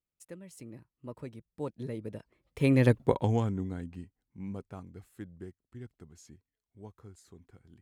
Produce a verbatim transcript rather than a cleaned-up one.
ꯀꯁꯇꯃꯔꯁꯤꯡꯅ ꯃꯈꯣꯏꯒꯤ ꯄꯣꯠ ꯂꯩꯕꯗ ꯊꯦꯡꯅꯔꯛꯄ ꯑꯋꯥ-ꯅꯨꯡꯉꯥꯏꯒꯤ ꯃꯇꯥꯡꯗ ꯐꯤꯗꯕꯦꯛ ꯄꯤꯔꯛꯇꯕꯁꯤ ꯋꯥꯈꯜ ꯁꯣꯟꯊꯍꯜꯂꯤ ꯫